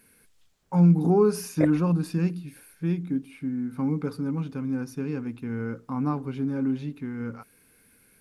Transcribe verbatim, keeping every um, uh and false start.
En gros, c'est le genre de série qui fait que tu... Enfin, moi, personnellement, j'ai terminé la série avec euh, un arbre généalogique euh,